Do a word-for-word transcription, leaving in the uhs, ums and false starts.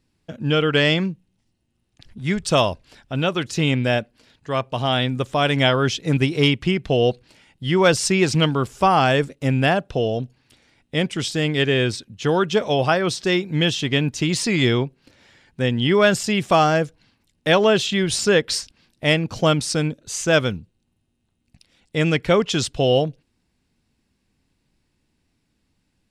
Notre Dame, Utah, another team that dropped behind the Fighting Irish in the A P poll. U S C is number five in that poll. Interesting, it is Georgia, Ohio State, Michigan, T C U, then U S C five, L S U six, and Clemson seven. In the coaches poll,